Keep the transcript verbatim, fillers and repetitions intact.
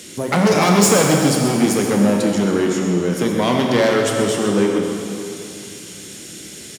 Like, honestly, I think this movie is like a multi-generational movie. I think mom and dad are supposed to relate with